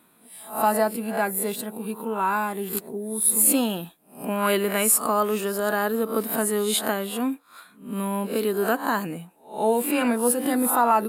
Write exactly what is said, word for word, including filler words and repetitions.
fazer atividades extracurriculares do curso? Sim, com ele na escola, os dois horários, eu pude fazer o estágio no período da tarde. Ô, Fiamma, você tinha me falado